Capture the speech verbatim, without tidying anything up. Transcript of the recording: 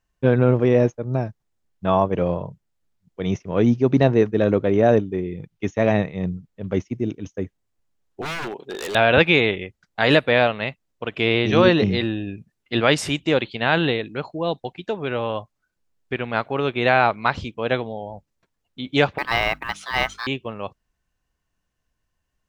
No, no voy a hacer nada. No, pero buenísimo. Oye, ¿qué opinas de, de la localidad del de que se haga en, en Vice City el, el seis? Uh, la verdad que ahí la pegaron, ¿eh? Porque yo el, Sí, el, el Vice City original eh, lo he jugado poquito, pero, pero me acuerdo que era mágico, era como... i- Ibas por ahí con los